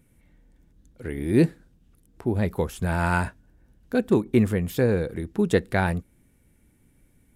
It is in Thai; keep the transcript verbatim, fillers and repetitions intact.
หรือผู้ให้โฆษณาก็ถูกอินฟลูเอนเซอร์หรือผู้จัดการ